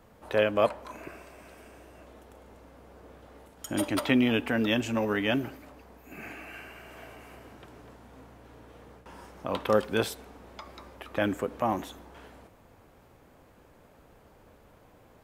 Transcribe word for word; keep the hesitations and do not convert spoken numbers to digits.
Tab up. And continue to turn the engine over again. I'll torque this to ten foot-pounds.